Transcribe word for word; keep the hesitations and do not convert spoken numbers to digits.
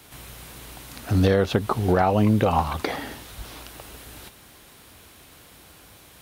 And there's a growling dog.